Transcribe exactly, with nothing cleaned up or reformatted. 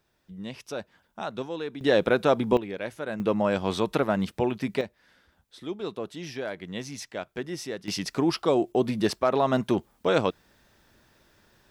nechce a do volieb ide aj preto, aby boli referendum o jeho zotrvaní v politike. Sľúbil totiž, že ak nezíska päťdesiat tisíc krúžkov, odíde z parlamentu. Po jeho